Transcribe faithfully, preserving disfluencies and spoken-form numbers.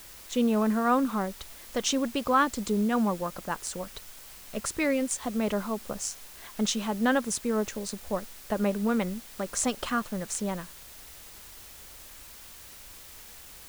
She knew in her own heart that she would be glad to do no more work of that sort. Experience had made her hopeless, and she had none of the spiritual support that made women like Saint Catherine of Siena.